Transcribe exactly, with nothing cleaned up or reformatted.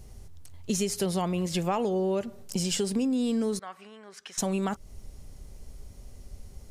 Existem os homens de valor, existem os meninos novinhos que são imaturos.